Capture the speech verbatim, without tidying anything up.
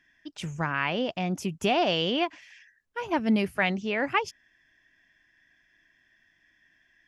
Dry. And today I have a new friend here. Hi.